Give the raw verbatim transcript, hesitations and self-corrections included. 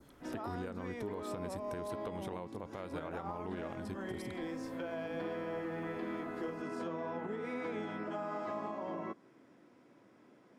Pikkuhiljaa ne oli tulossa, niin sitten just, että tuommoisella autolla pääsee ajamaan lujaa, niin sitten just...